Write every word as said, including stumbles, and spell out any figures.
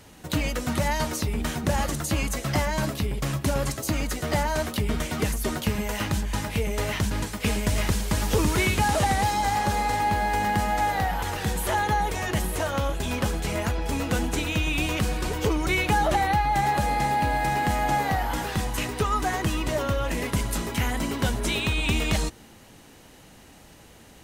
기름같이 마주치지 않기 더 지치지 않기 약속해 해, 해. 우리가 왜 사랑을 해서 이렇게 아픈 건지 우리가 왜 자꾸만 이별을 재촉하는 건지